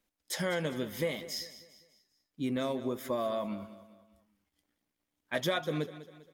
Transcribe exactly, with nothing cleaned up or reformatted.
turn of events, you know, with, um, I dropped a,